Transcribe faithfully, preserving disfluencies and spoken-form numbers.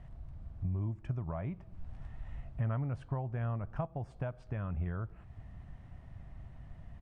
move to the right. And I'm going to scroll down a couple steps down here.